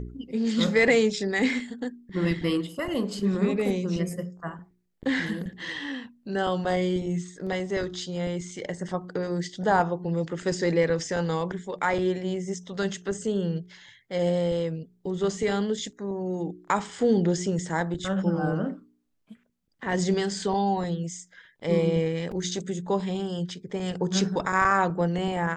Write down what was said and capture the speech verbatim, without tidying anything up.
Diferente, né? Foi bem diferente. Nunca que eu ia Diferente. acertar, né? Não, mas, mas eu tinha esse, essa, fac- eu estudava com o meu professor, ele era oceanógrafo, aí eles estudam, tipo assim, é, os oceanos, tipo, a fundo, assim, sabe? Tipo, Aham. as dimensões, Sim. é, os tipos de corrente, que tem o tipo, a Aham. água, né?